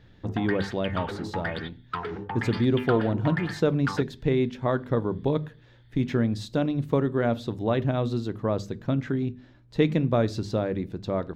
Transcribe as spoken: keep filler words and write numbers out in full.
with the U S Lighthouse Society. It's a beautiful one hundred seventy-six page hardcover book featuring stunning photographs of lighthouses across the country taken by Society photographers.